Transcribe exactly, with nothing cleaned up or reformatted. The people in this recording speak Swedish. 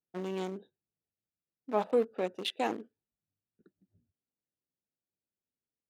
var sjuksköterskan.